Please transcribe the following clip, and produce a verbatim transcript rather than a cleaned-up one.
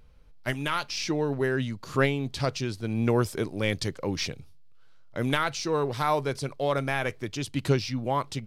I'm not sure where Ukraine touches the North Atlantic Ocean. I'm not sure how that's an automatic that just because you want to